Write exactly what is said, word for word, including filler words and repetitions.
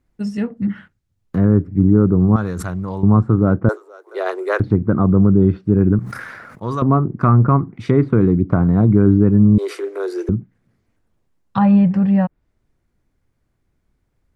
Kız yok mu? Evet biliyordum var ya sende olmazsa zaten yani gerçekten adamı değiştirirdim. O zaman kankam şey söyle bir tane ya gözlerinin yeşilini özledim. Ay dur ya.